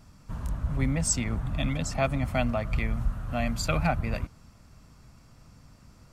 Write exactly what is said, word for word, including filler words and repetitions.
We miss you and miss having a friend like you, and I am so happy that you